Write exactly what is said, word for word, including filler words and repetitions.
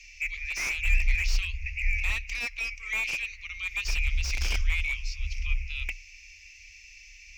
with this setup here. So, ad pack operation, what am I missing? I'm missing my radio, so let's pop the